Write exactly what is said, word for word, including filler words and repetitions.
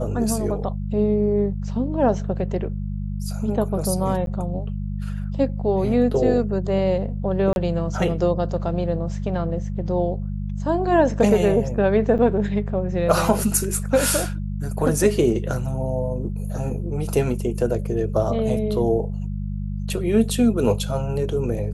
なんあ、日ですよ。本の方。へえ、サングラスかけてる。サン見たことグラス、え、ないかも。結構 えっと、YouTube でお料理のそのはい。動画とか見るの好きなんですけど、サングラスかけてる人はええ見たことないかもしれあ、ないです。本当ですか。これぜひ、あのーあ見てみていただければ、えっえー、と、一応 YouTube のチャンネル名